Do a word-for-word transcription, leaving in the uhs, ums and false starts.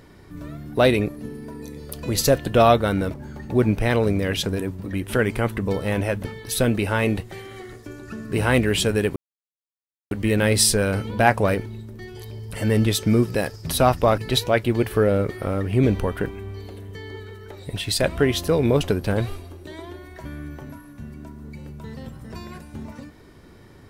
lighting, we set the dog on the wooden paneling there so that it would be fairly comfortable, and had the sun behind behind her so that it would be a nice uh, backlight, and then just moved that softbox just like you would for a, a human portrait, and she sat pretty still most of the time.